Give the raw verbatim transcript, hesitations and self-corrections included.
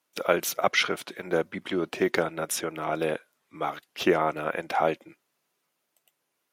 als Abschrift in der Biblioteca Nazionale Marciana enthalten.